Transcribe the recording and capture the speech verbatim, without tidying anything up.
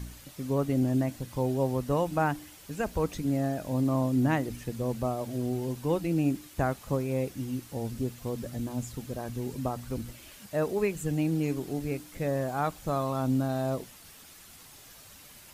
godine nekako u ovo doba započinje ono najljepše doba u godini, tako je i ovdje kod nas u gradu Bakru. Uvijek zanimljiv, uvijek aktualan,